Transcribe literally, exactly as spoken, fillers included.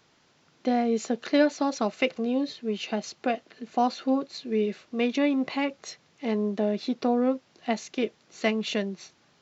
there is a clear source of fake news which has spread falsehoods with major impact and the hitherto escaped sanctions